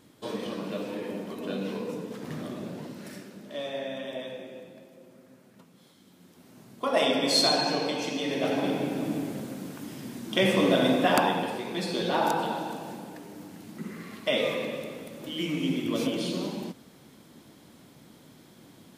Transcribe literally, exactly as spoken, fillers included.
Eh, qual è il messaggio che ci viene da qui? Che è fondamentale, perché questo è l'altro. È l'individualismo